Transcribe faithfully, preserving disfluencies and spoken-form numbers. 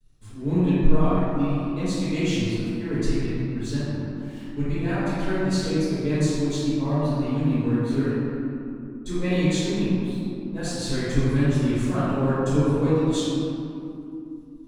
Wounded pride, the instigations of irritated resentment, would be apt to turn the states against which the arms of the Union were exerted to any extremes necessary to avenge the affront or to avoid the dispute.